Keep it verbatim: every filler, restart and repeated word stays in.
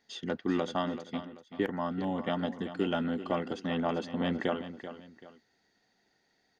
Sile tulla saanudki. Firma on noor ja ametlik õllemüük algas neil alles novembri alg.